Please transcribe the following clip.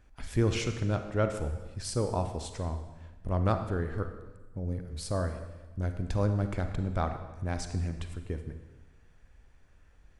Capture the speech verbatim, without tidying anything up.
I feel shooken up dreadful. He's so awful strong. But I'm not very hurt, only I'm sorry, and I've been telling my captain about it and asking him to forgive me.